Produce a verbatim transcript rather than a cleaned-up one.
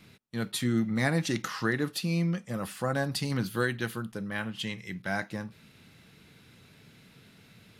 you know, to manage a creative team and a front end team is very different than managing a back end.